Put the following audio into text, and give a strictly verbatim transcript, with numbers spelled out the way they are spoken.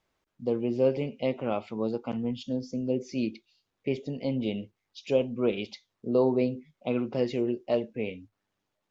The resulting aircraft was a conventional single-seat, piston-engined, strut-braced, low-wing agricultural airplane.